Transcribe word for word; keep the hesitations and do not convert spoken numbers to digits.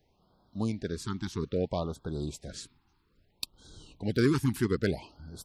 muy interesante, sobre todo para los periodistas. Como te digo, hace un frío que pela.